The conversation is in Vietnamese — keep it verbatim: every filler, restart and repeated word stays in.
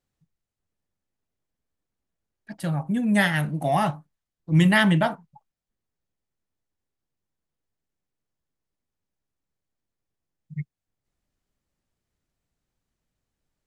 Các trường học nhưng nhà cũng có à? Ở miền Nam miền Bắc?